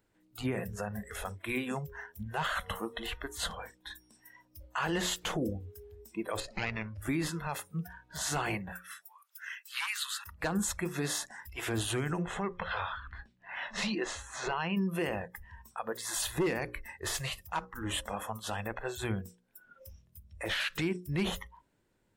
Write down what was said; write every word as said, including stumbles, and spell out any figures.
die er in seinem Evangelium nachdrücklich bezeugt. Alles Tun geht aus einem wesenhaften Sein hervor. Jesus hat ganz gewiss die Versöhnung vollbracht. Sie ist sein Werk, aber dieses Werk ist nicht ablösbar von seiner Person. Es steht nicht